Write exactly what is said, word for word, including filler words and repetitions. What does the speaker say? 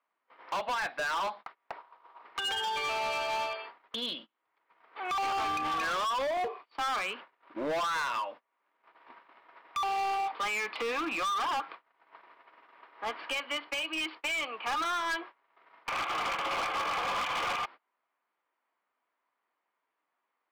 I'll buy it, Val. E. No? Sorry. Wow. Player two, you're up. Let's give this baby a spin. Come on.